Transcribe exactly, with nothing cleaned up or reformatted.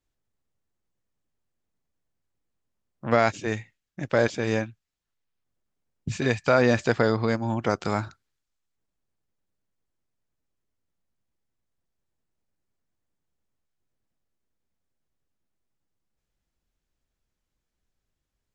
Va, sí, me parece bien. Sí, está bien este juego, juguemos un rato, va.